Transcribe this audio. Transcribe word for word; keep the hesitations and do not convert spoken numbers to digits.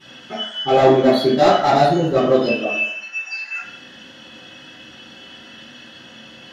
a la Universitat Erasmus de Rotterdam.